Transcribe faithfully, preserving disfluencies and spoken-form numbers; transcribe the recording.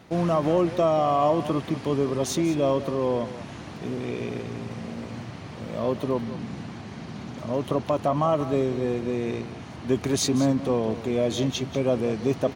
Una volta a otro tipo de Brasil, a otro, eh, a otro, a otro patamar de, de, de, de crescimento que a gente espera de, desta